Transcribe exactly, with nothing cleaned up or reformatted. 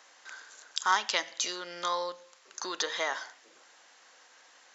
I can't do no good here.